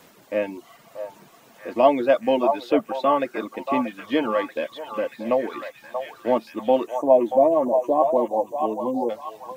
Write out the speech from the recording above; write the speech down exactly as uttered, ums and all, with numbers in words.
and as long as that bullet is supersonic, it'll continue to generate that that noise. Once the bullet slows down, that shock wave will